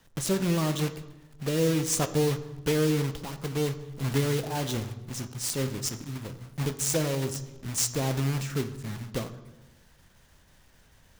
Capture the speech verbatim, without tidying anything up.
A certain logic, very supple, very implacable, and very agile, is at the surface of evil, and excels in stabbing truth in the dark.